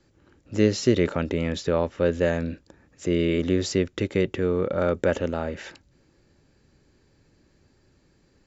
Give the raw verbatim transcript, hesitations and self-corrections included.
this city continues to offer them the elusive ticket to A better life